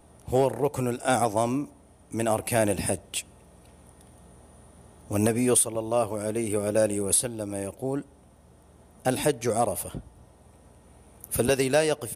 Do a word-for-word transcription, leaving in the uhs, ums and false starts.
هو الركن الأعظم من أركان الحج، والنبي صلى الله عليه وعلى آله وسلم يقول: الحج عرفة، فالذي لا يقف